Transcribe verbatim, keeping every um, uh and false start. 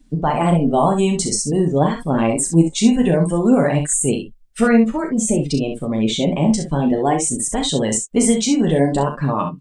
by adding volume to smooth laugh lines with Juvederm Volure X C. For important safety information and to find a licensed specialist, visit Juvederm dot com.